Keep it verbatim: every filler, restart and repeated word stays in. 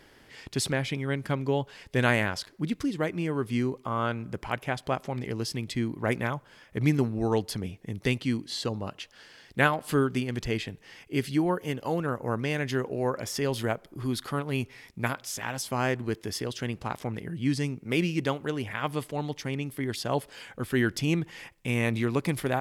to smashing your income goal, then I ask, would you please write me a review on the podcast platform that you're listening to right now? It'd mean the world to me, and thank you so much. Now for the invitation. If you're an owner or a manager or a sales rep who's currently not satisfied with the sales training platform that you're using, maybe you don't really have a formal training for yourself or for your team, and you're looking for that